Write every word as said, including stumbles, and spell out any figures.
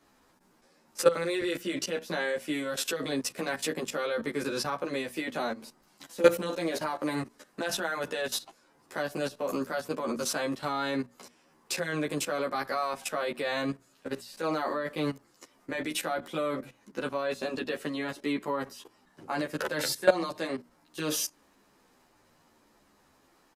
So I'm going to give you a few tips now if you are struggling to connect your controller, because it has happened to me a few times. So if nothing is happening, mess around with this, pressing this button, pressing the button at the same time, turn the controller back off, try again. If it's still not working, maybe try plug the device into different U S B ports, and if it, there's still nothing, just